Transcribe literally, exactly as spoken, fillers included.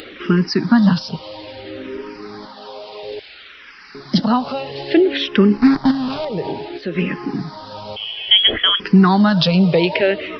zu überlassen. Ich brauche fünf Stunden, um normal zu werden. Norma Jane Baker